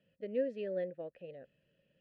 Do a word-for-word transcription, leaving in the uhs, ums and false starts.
The New Zealand volcano.